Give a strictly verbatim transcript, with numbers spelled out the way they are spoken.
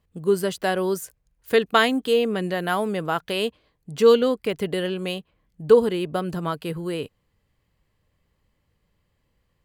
گذشتہ روز فلپائن کے منڈاناؤ میں واقع جولو کیتھیڈرل میں دوہرے بم دھماکے ہوئے۔